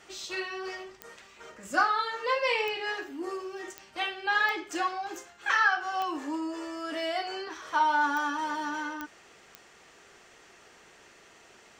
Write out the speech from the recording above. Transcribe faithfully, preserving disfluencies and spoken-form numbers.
Cause I'm made of wood and I don't have a wooden heart.